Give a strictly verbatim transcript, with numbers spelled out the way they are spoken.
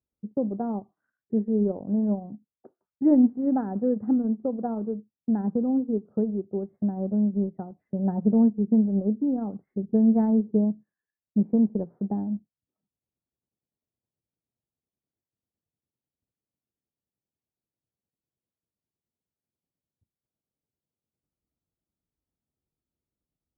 做不到，就是有那种认知吧，就是他们做不到，就哪些东西可以多吃，哪些东西可以少吃，哪些东西甚至没必要吃，增加一些你身体的负担。